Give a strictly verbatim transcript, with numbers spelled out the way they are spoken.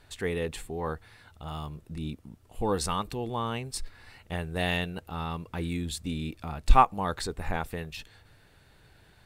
straight edge for um, the horizontal lines, and then um, I use the uh, top marks at the half inch